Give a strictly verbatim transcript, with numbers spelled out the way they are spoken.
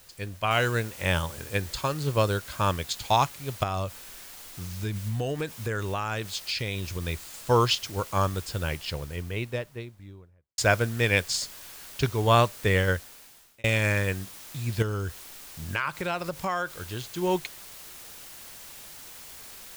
and Byron Allen and tons of other comics talking about the moment their lives changed when they first were on The Tonight Show, and they made that debut and had seven minutes to go out there and either knock it out of the park or just do okay.